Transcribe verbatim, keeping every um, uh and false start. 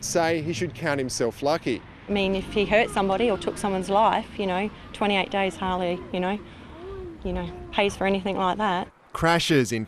say he should count himself lucky. I mean, if he hurt somebody or took someone's life, you know, twenty-eight days hardly, you know, you know, pays for anything like that. Crashes in